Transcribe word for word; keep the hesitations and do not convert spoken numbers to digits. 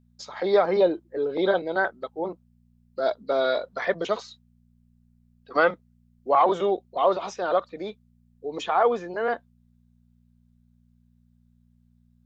صحيه هي الغيره، ان انا بكون ب... ب... بحب شخص، تمام، وعاوزه وعاوز احسن علاقتي بيه، ومش عاوز ان انا